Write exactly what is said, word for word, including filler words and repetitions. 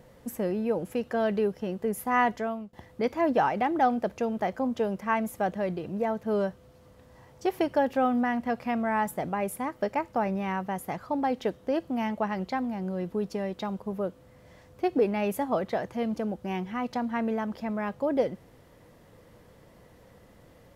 Sử dụng phi cơ điều khiển từ xa drone để theo dõi đám đông tập trung tại công trường Times vào thời điểm giao thừa. Chiếc phi cơ drone mang theo camera sẽ bay sát với các tòa nhà và sẽ không bay trực tiếp ngang qua hàng trăm ngàn người vui chơi trong khu vực. Thiết bị này sẽ hỗ trợ thêm cho một nghìn hai trăm hai mươi lăm camera cố định